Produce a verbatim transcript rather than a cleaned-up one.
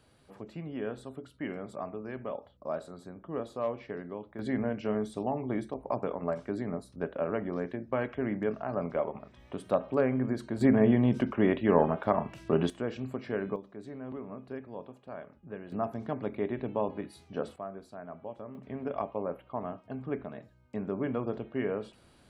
fourteen years of experience under their belt. Licensed in Curacao, Cherry Gold Casino joins a long list of other online casinos that are regulated by a Caribbean island government. To start playing this casino, you need to create your own account. Registration for Cherry Gold Casino will not take a lot of time. There is nothing complicated about this. Just find the sign up button in the upper left corner and click on it. In the window that appears,